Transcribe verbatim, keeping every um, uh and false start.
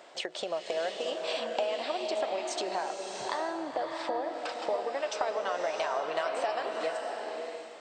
through chemotherapy. And how many different weights do you have? Um, about four. Four. We're going to try one on right now. Are we not seven? Yes.